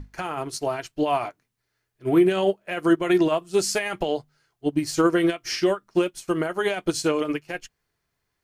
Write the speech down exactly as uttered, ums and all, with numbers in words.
com slash blog. And we know everybody loves a sample. We'll be serving up short clips from every episode on the Catch